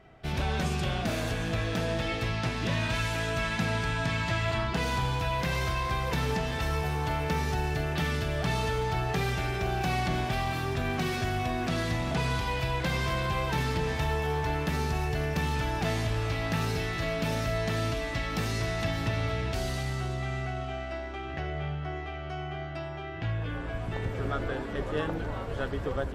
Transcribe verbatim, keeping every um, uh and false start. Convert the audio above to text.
Je m'appelle Étienne, j'habite au Vatican.